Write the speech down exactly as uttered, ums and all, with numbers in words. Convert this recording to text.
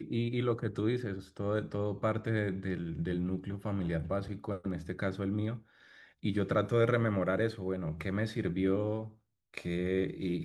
Y, y lo que tú dices, todo, todo parte de- del, del núcleo familiar básico, en este caso el mío, y yo trato de rememorar eso, bueno, ¿qué me sirvió? ¿Qué, y